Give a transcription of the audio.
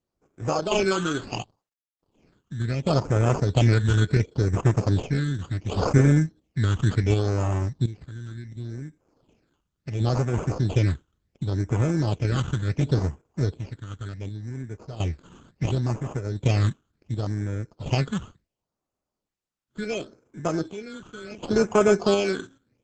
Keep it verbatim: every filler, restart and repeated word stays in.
זה עדיין לא מאוחר. דיברת על הכללה שהייתה מאוד בולטת בשנות ה-חמישים, בשנות ה-שישים, באופן שבו המבחנים היו ברורים, אבל מה עבר שישים שנה? ואני קורא עם ההטיה החברתית הזו, כפי שקראת לה במיון בצה"ל. זה משהו שראית גם אחר כך? תראה, במקרים שיש לי קודם כל